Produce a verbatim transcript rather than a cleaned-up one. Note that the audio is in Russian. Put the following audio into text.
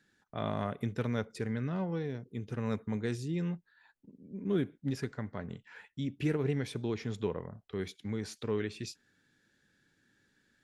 а, интернет-терминалы, интернет-магазин, ну и несколько компаний. И первое время все было очень здорово. То есть мы строили систему.